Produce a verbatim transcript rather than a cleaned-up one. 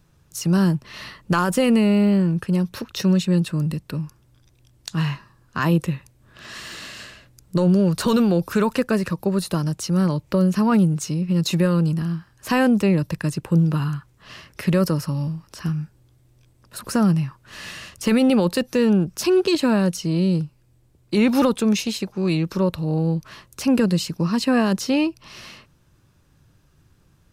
하지만 낮에는 그냥 푹 주무시면 좋은데 또 아휴, 아이들 너무 저는 뭐 그렇게까지 겪어보지도 않았지만 어떤 상황인지 그냥 주변이나 사연들 여태까지 본 바 그려져서 참 속상하네요. 재민님 어쨌든 챙기셔야지 일부러 좀 쉬시고 일부러 더 챙겨 드시고 하셔야지